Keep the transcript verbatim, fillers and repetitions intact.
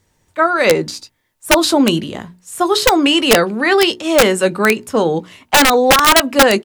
discouraged. Social media. Social media really is a great tool and a lot of good